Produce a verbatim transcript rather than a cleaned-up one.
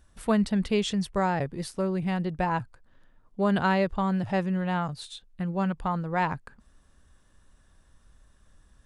When temptation's bribe is slowly handed back, one eye upon the heaven renounced, and one upon the rack.